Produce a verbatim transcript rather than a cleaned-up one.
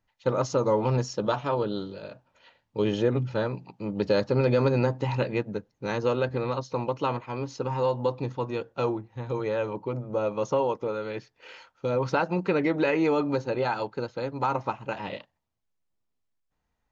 عشان اصلا عموما السباحه وال... والجيم فاهم بتعتمد جامد انها بتحرق جدا. انا عايز اقول لك ان انا اصلا بطلع من حمام السباحه دوت بطني فاضيه قوي قوي يعني بكون ب- بصوت وانا ماشي. ف... وساعات ممكن اجيب لي اي وجبه سريعه او كده فاهم بعرف احرقها يعني.